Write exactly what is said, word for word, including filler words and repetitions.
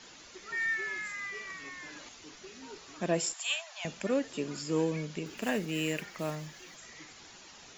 растения против зомби проверка